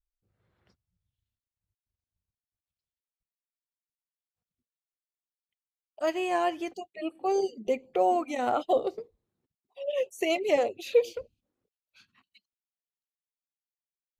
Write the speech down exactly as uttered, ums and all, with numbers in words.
अरे यार ये तो बिल्कुल डिक्टो हो गया। Same here.